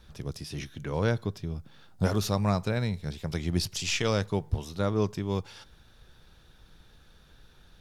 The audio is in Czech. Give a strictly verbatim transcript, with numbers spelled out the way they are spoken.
Ty vole, ty jsi kdo, jako ty vole? No já jdu sám na trénink. Já říkám, takže bys přišel, jako pozdravil, ty vole.